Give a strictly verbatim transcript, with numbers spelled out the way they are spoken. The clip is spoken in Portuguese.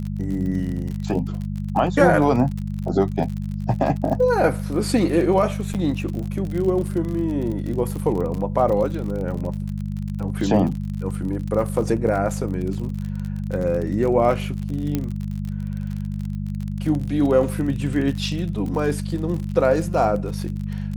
E... Sim. Mas o Bill, né? Fazer o quê? É, assim, eu acho o seguinte, o Kill Bill é um filme, igual você falou, é uma paródia, né? É, uma, é um filme, Sim. é um filme pra fazer graça mesmo. É, e eu acho que Kill Bill é um filme divertido, mas que não traz nada, assim.